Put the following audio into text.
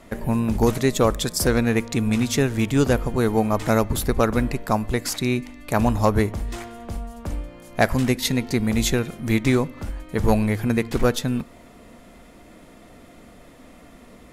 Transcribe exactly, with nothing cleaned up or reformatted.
এখন গোদরেজ অর্চার্ড সেভেনের একটি মিনিচার ভিডিও দেখাবো এবং আপনারা বুঝতে পারবেন ঠিক কমপ্লেক্সটি কেমন হবে। এখন দেখছেন একটি মিনিচার ভিডিও এবং এখানে দেখতে পাচ্ছেন